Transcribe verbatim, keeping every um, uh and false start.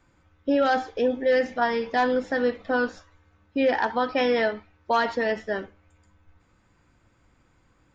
He was influenced by the young Soviet poets who advocated voluntarism.